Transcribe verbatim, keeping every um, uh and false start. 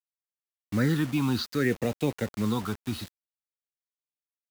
Моя любимая история про то, как много тысяч